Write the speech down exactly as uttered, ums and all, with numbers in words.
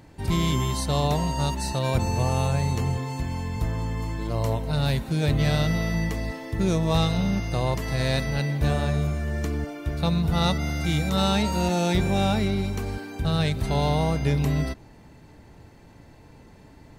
ที่สองหักซ่อนไว้หลอกอ้ายเพื่อยังเพื่อหวังตอบแทนอันใดคำฮักที่อ้ายเอ่ยไว้อ้ายขอดึง